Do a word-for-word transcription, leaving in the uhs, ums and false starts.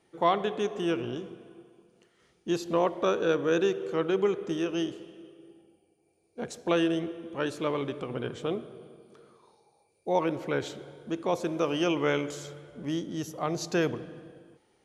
quantity theory is not a, a very credible theory explaining price level determination or inflation, because in the real world V is unstable.